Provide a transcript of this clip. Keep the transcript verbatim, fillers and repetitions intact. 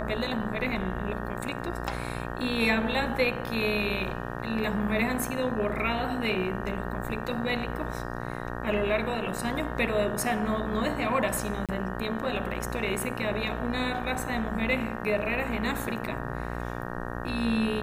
papel de las mujeres en los conflictos, y habla de que las mujeres han sido borradas de, de los conflictos bélicos a lo largo de los años, pero o sea, no, no desde ahora, sino desde el tiempo de la prehistoria. Dice que había una raza de mujeres guerreras en África y